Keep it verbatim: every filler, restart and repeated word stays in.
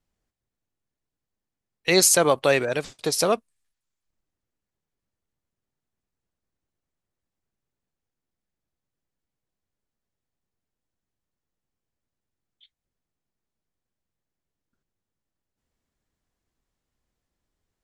ايه السبب؟ طيب عرفت السبب؟